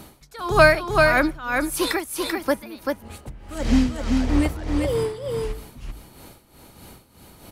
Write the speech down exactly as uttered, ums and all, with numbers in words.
Don't worry, Don't worry. Arm, arm, secret, secret, with, with, with, with, with me.